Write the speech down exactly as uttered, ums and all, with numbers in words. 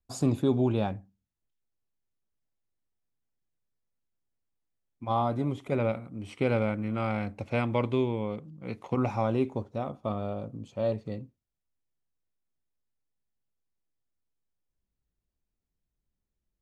حاسس ان في قبول يعني. ما دي مشكلة بقى، مشكلة بقى ان انا انت فاهم برضو، كله حواليك وبتاع، فمش عارف يعني.